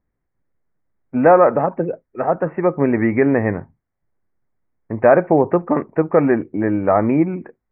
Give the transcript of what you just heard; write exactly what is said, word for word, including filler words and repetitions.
لا لا، ده حتى ده حتى سيبك من اللي بيجي لنا هنا. انت عارف هو طبقا طبقا لل- للعميل،